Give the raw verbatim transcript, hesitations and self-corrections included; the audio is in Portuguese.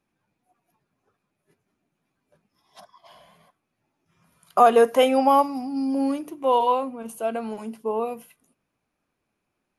Olha, eu tenho uma muito boa, uma história muito boa.